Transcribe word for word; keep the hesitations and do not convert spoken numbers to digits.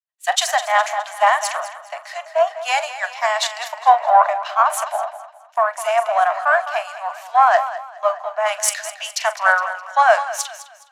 such as a natural disaster that could make getting your cash difficult or impossible. For example, in a hurricane or flood, local banks could be temporarily closed.